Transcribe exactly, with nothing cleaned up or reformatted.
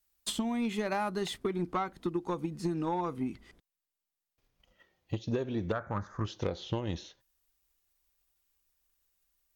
Ações geradas pelo impacto do covid dezenove. A gente deve lidar com as frustrações